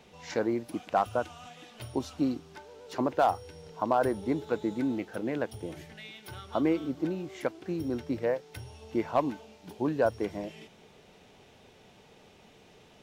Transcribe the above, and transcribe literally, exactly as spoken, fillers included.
शरीर की ताकत, उसकी क्षमता हमारे दिन प्रतिदिन निखरने लगते हैं। हमें इतनी शक्ति मिलती है कि हम भूल जाते हैं